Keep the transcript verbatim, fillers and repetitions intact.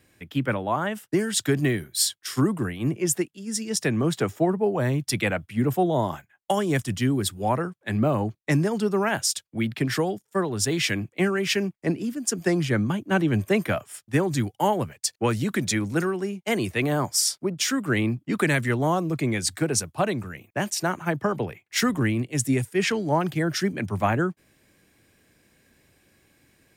To keep it alive, there's good news. TruGreen is the easiest and most affordable way to get a beautiful lawn. All you have to do is water and mow, and they'll do the rest. Weed control, fertilization, aeration, and even some things you might not even think of. They'll do all of it, while you can do literally anything else. With TruGreen, you can have your lawn looking as good as a putting green. That's not hyperbole. TruGreen is the official lawn care treatment provider